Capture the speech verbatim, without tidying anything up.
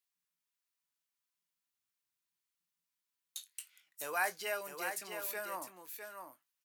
Ẹ̀wà jẹ́ oúnjẹ tí mo fẹ́ràn